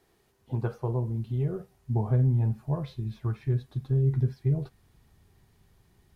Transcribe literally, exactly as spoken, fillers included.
In the following year, Bohemian forces refused to take the field.